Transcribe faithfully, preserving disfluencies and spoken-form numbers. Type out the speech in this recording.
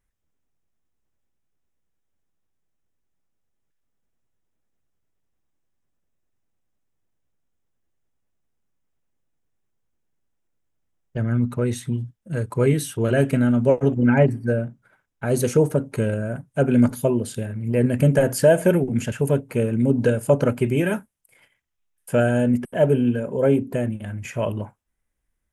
تمام، كويس. آه كويس، ولكن انا برضو أنا عايز عايز اشوفك آه قبل ما تخلص، يعني لانك انت هتسافر ومش هشوفك آه، لمدة فترة كبيرة. فنتقابل قريب تاني يعني ان شاء الله.